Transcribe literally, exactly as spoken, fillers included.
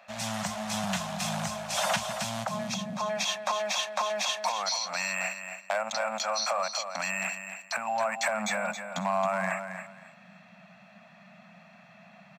Push, push, push, push, push me, and then just touch me, till I can get my